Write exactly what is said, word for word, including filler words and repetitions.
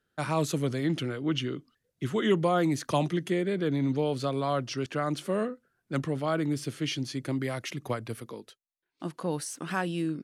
a house over the internet, would you? If what you're buying is complicated and involves a large risk transfer, then providing this efficiency can be actually quite difficult. Of course, how you